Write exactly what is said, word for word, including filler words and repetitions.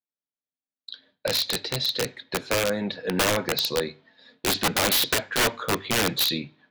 A statistic defined analogously is the bispectral coherency